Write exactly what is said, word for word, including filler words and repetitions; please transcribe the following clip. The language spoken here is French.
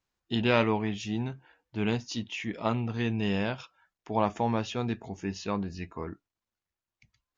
Il est à l'origine de l'Institut André Neher pour la formation des professeurs des écoles.